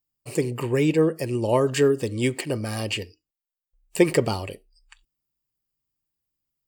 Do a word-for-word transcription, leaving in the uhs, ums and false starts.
something greater and larger than you can imagine. Think about it.